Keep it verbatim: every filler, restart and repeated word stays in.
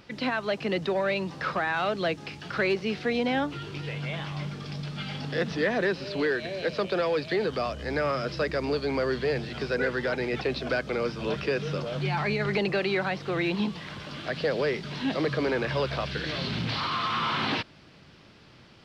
To have like an adoring crowd, like crazy for you now? It's, yeah, it is. It's weird. It's something I always dreamed about, and now it's like I'm living my revenge because I never got any attention back when I was a little kid, so. Yeah, are you ever going to go to your high school reunion? I can't wait. I'm going to come in in a helicopter.